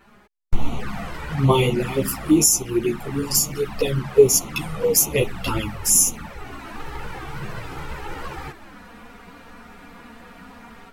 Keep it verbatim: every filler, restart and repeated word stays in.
My life is ridiculously tempestuous at times.